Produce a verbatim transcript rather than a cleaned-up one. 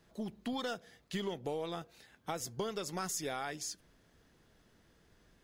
cultura quilombola, as bandas marciais.